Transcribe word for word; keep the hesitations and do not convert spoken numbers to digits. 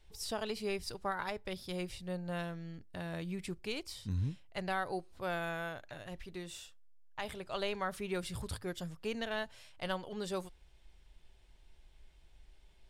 Sarah-Lizzie heeft op haar iPadje heeft ze een um, uh, YouTube Kids. Mm-hmm. En daarop uh, uh, heb je dus eigenlijk alleen maar video's die goedgekeurd zijn voor kinderen. En dan om de zoveel